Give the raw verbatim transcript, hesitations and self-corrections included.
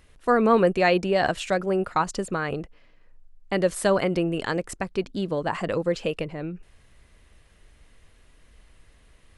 For a moment, the idea of struggling crossed his mind, and of so ending the unexpected evil that had overtaken him.